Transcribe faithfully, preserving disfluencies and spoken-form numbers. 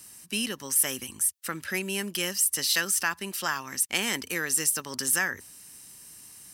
Beatable savings, from premium gifts to show-stopping flowers and irresistible dessert.